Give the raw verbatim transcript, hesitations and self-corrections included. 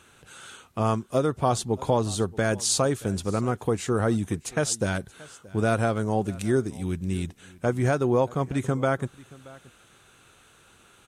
Um, other possible causes are bad siphons, but I'm not quite sure how you could test that without having all the gear that you would need. Have you had the well company come back? And